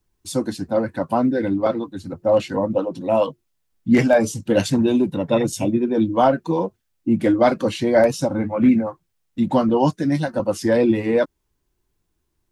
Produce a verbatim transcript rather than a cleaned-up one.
pensó que se estaba escapando, era el barco que se lo estaba llevando al otro lado. Y es la desesperación de él de tratar de salir del barco y que el barco llega a ese remolino. Y cuando vos tenés la capacidad de leer